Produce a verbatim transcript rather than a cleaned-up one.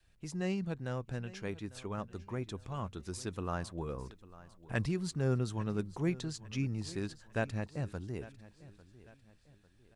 His name had now penetrated throughout the greater part of the civilized world, and he was known as one of the greatest geniuses that had ever lived.